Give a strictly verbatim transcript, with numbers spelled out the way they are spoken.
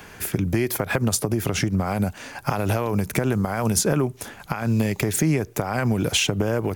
في البيت، فنحب نستضيف رشيد معنا على الهواء ونتكلم معاه ونسأله عن كيفية تعامل الشباب